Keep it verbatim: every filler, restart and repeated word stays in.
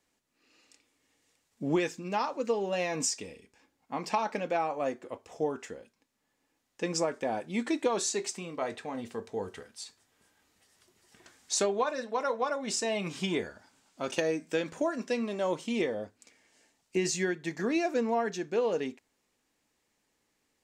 With, not with a landscape. I'm talking about like a portrait. Things like that. You could go sixteen by twenty for portraits. So what is what are what are we saying here? Okay, the important thing to know here is your degree of enlargeability